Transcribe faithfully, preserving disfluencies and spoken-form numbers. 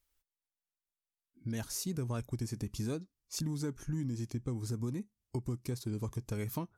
Merci d'avoir écouté cet épisode. S'il vous a plu, n'hésitez pas à vous abonner au podcast de Voir que t'arrives fin